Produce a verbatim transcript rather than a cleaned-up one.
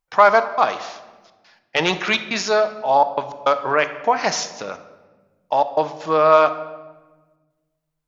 private life, an increase of requests of uh,